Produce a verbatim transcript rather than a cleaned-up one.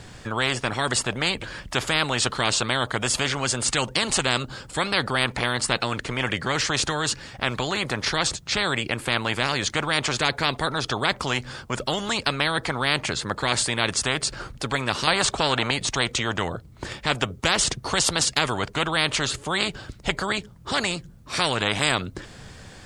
and raised and harvested meat to families across America. This vision was instilled into them from their grandparents that owned community grocery stores and believed in trust, charity, and family values. Good Ranchers dot com partners directly with only American ranches from across the United States to bring the highest quality meat straight to your door. Have the best Christmas ever with Good Ranchers' free Hickory Honey Holiday Ham.